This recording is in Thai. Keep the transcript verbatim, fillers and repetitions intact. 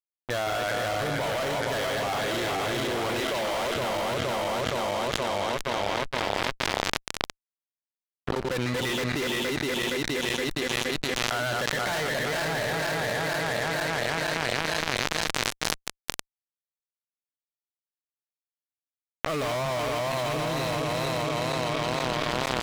อย่าอย่าเพิ่งบอกว่าใหญ่กว่าอย่าอยู่นี่ต่อต่อต่อต่อต่อต่อดูเป็นมิลลิลิตรมิลลิลิตรมิลลิลิตรมิลลิลิตรมิลลิลิตรอ่าแต่ใกล้ๆกันใกล้ๆอ๋อเหรอ